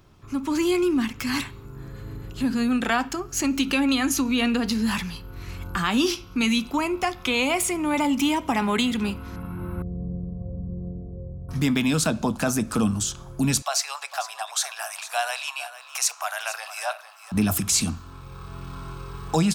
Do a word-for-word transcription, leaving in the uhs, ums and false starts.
No podía ni marcar. Luego de un rato sentí que venían subiendo a ayudarme. Ahí me di cuenta que ese no era el día para morirme. Bienvenidos al podcast de Cronos, un espacio donde caminamos en la delgada línea que separa la realidad de la ficción.